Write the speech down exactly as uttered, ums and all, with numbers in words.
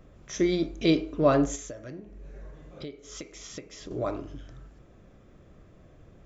three eight one seven eight six six one.